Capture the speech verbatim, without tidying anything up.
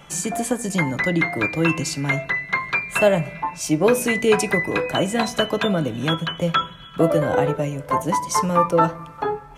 失失殺人のトリックを解いてしまい、さらに死亡推定時刻を改ざんしたことまで見破って僕のアリバイを崩してしまうとは。